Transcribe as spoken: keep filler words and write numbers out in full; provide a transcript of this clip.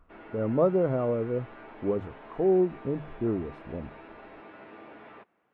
Their mother, however, was a cold, imperious woman.